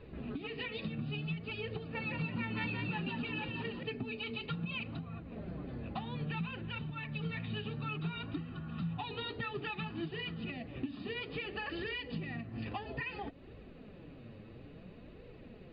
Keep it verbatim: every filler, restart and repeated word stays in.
Jeżeli nie przyjmiecie Jezusa jako Pana i Zbawiciela, wszyscy pójdziecie do piekła. On za was zapłacił na krzyżu Golgoty. On oddał za was życie, życie za życie. On tam